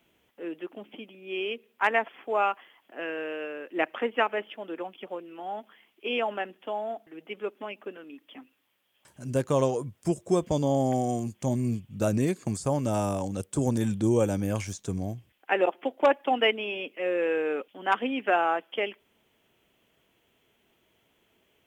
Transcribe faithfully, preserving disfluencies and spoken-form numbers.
euh, de concilier à la fois euh, la préservation de l'environnement et en même temps le développement économique. D'accord. Alors pourquoi pendant tant d'années, comme ça, on a, on a tourné le dos à la mer justement ? Alors pourquoi tant d'années ? euh, On arrive à quelques